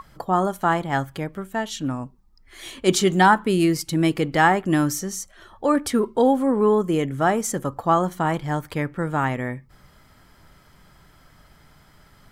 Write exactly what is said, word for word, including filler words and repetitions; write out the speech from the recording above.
qualified healthcare professional. It should not be used to make a diagnosis or to overrule the advice of a qualified healthcare provider.